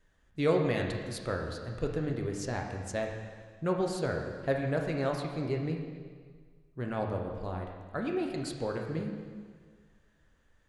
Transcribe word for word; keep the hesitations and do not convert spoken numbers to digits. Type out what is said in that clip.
The old man took the spurs and put them into his sack and said, "Noble sir, have you nothing else you can give me?" Rinaldo replied, "Are you making sport of me?"